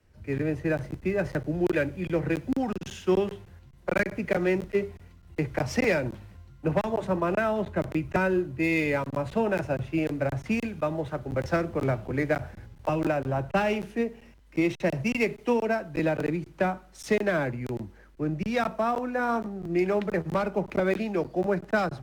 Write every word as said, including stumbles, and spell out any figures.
que deben ser asistidas se acumulan y los recursos prácticamente escasean. Nos vamos a Manaus, capital de Amazonas, allí en Brasil. Vamos a conversar con la colega Paula Lataife, que ella es directora de la revista Scenarium. Buen día, Paula. Mi nombre es Marcos Clavelino. ¿Cómo estás?